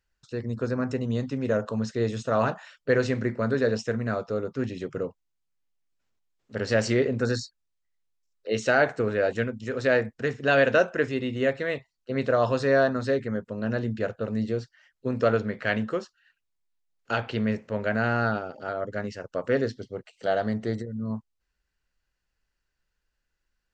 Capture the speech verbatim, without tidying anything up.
técnicos de mantenimiento y mirar cómo es que ellos trabajan, pero siempre y cuando ya hayas terminado todo lo tuyo. Y yo, pero, pero o sea, sí, entonces, exacto, o sea, yo, no, yo- o sea, pref- la verdad preferiría que me, que mi trabajo sea, no sé, que me pongan a limpiar tornillos junto a los mecánicos, a que me pongan a, a organizar papeles, pues porque claramente yo no.